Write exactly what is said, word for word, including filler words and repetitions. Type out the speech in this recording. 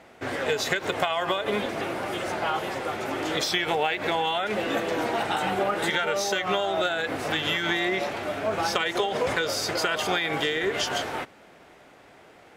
is hit the power button. You see the light go on. You got a signal that the U V cycle has successfully engaged.